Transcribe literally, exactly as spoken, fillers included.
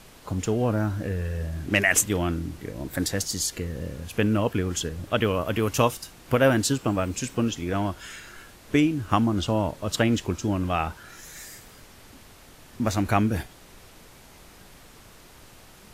kom til ord der. Øh, men altså, det var en, det var en fantastisk øh, spændende oplevelse, og det var, og det var toft. På daværende tidspunkt var den tyske Bundesliga, der var benhamrende så, og træningskulturen var, var som kampe.